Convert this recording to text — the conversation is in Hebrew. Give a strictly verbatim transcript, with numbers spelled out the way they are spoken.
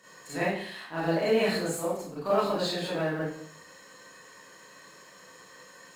אבל אין לי הכנסות בכל החודשים שבהם